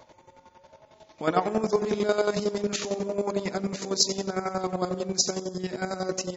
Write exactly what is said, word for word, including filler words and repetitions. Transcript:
ونعوذ بالله من شرور أنفسنا ومن سيئات